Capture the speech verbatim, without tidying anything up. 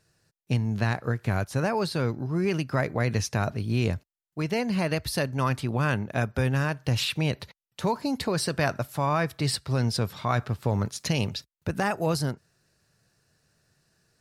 in that regard. So that was a really great way to start the year. We then had episode ninety-one, uh, Bernard Deschmidt, talking to us about the five disciplines of high-performance teams. But that wasn't